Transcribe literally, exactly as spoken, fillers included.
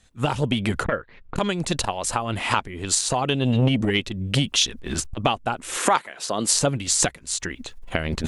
That'll be G'Kar, coming to tell us how unhappy his sodden and inebriated geekship is about that fracas on seventy-second Street. Harrington